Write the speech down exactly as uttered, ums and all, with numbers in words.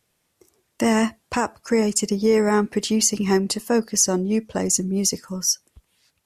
There, Papp created a year-round producing home to focus on new plays and musicals.